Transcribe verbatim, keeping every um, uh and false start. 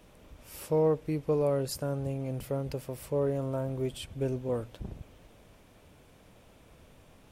Four people are standing in front of a foreign language billboard.